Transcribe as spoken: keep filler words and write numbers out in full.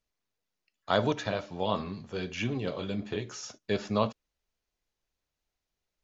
I would have won the Junior Olympics if not